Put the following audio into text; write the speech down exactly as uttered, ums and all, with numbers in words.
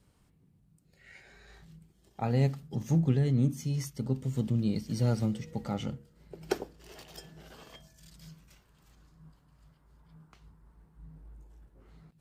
Ale jak w ogóle nic jej z tego powodu nie jest. I zaraz wam coś pokażę.